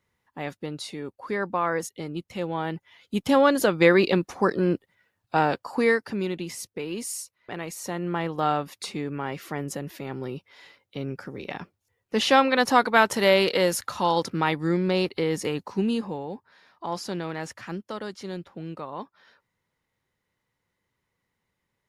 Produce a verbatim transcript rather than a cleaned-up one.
I have been to queer bars in Itaewon. Itaewon is a very important uh, queer community space, and I send my love to my friends and family in Korea. The show I'm going to talk about today is called My Roommate is a Gumiho, also known as 간 떨어지는 동거.